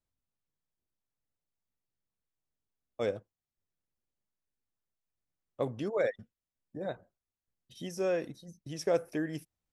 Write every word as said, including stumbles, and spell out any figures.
Oh yeah. Oh, Due. Yeah. He's uh he's he's got thirty.